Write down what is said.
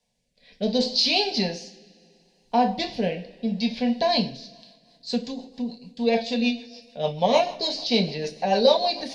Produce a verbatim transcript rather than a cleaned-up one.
Now those changes are different in different times. So to, to, to actually uh, mark those changes along with the